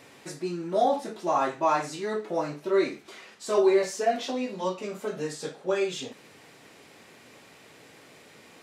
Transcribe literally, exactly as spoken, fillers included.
is being multiplied by zero point three. So we're essentially looking for this equation.